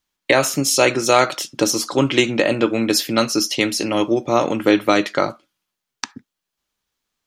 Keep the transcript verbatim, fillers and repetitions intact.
Erstens sei gesagt, dass es grundlegende Änderungen des Finanzsystems in Europa und weltweit gab.